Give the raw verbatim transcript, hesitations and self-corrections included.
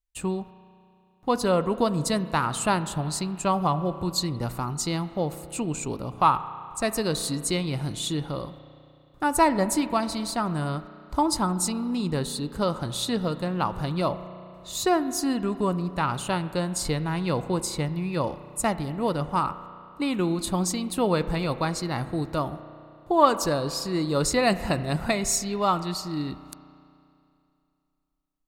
出。或者如果你正打算重新装潢或布置你的房间或住所的话，在这个时间也很适合。那在人际关系上呢，通常经历的时刻很适合跟老朋友，甚至如果你打算跟前男友或前女友再联络的话，例如重新作为朋友关系来互动，或者是有些人可能会希望就是